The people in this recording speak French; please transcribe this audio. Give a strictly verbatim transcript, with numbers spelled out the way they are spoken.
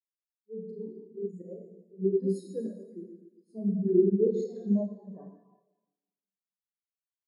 Le dos, les ailes et le dessus de la queue sont bleus légèrement verdâtres.